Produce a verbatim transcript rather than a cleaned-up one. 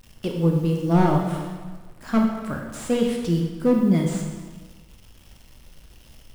It would be love, comfort, safety, goodness.